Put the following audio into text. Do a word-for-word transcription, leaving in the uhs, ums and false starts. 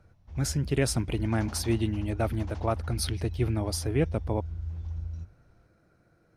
Мы с интересом принимаем к сведению недавний доклад Консультативного совета по